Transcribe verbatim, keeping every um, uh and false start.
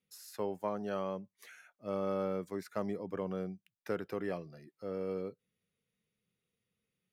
finansowania wojskami obrony terytorialnej.